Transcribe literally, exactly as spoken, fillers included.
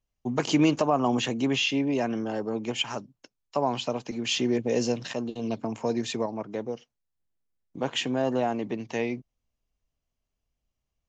والباك يمين طبعا لو مش هتجيب الشيبي يعني ما ما تجيبش حد. طبعا مش هتعرف تجيب الشيبي، فإذا خلي المكان فاضي وسيب عمر جابر. باك شمال يعني بنتايج.